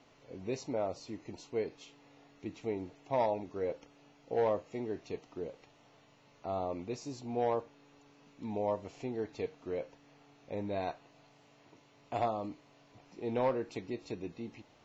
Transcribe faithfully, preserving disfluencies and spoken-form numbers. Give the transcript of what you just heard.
this mouse you can switch between palm grip or fingertip grip. Um, this is more more of a fingertip grip, in that um, in order to get to the D P